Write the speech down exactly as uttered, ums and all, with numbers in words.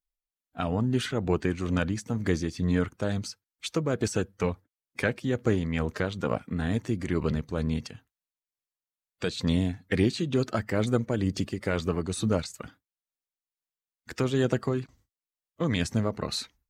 А он лишь работает журналистом в газете «Нью-Йорк Таймс», чтобы описать то, как я поимел каждого на этой грёбаной планете. Точнее, речь идет о каждом политике каждого государства. Кто же я такой? Уместный вопрос.